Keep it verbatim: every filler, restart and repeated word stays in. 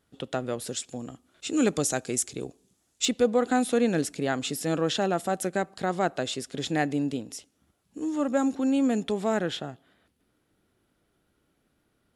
tot aveau să-și spună. Și nu le păsa că îi scriu. Și pe Borcan Sorin îl scriam și se înroșea la față ca cravata și scrâșnea din dinți. Nu vorbeam cu nimeni, tovarășa.